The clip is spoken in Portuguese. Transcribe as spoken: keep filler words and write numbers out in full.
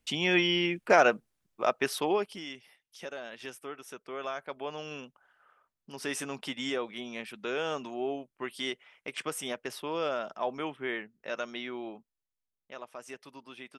Tinha e, cara, a pessoa que, que era gestor do setor lá acabou não, não sei se não queria alguém ajudando ou porque é que, tipo assim, a pessoa, ao meu ver, era meio, ela fazia tudo do jeito